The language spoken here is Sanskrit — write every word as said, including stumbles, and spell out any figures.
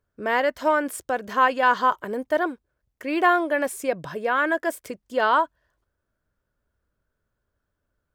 म्यारथान्स्पर्धायाः अनन्तरं क्रीडाङ्गणस्य भयानकस्थित्या